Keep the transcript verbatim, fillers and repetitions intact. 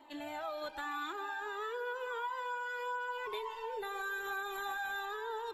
leo ta